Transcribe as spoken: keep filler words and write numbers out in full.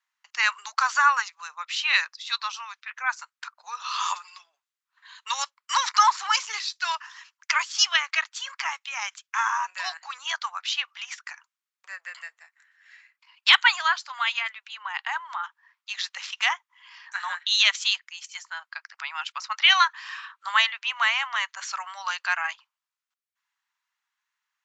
Это, ну, казалось бы, вообще все должно быть прекрасно. Такое говно. Ну вот, ну в том смысле, что красивая картинка опять, а Да, толку нету вообще близко. да-да-да-да. Я поняла, что моя любимая Эмма, их же дофига, ну Ага. и я все их, естественно, как ты понимаешь, посмотрела, но моя любимая Эмма это Сарумола и Карай.